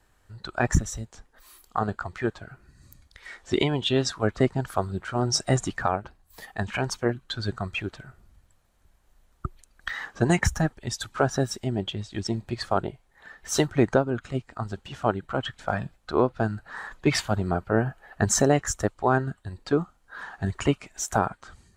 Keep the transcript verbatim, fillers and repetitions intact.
to access it on a computer. The images were taken from the drone's S D card and transferred to the computer. The next step is to process images using Pix four D. Simply double-click on the P four D project file to open Pix four D Mapper and select step one and two and click Start.